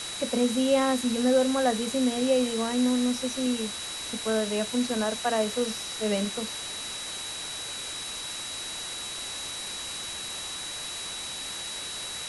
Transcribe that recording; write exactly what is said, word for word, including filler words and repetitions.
Que tres días, y yo me duermo a las diez y media y digo: "Ay, no, no sé si si podría funcionar para esos eventos".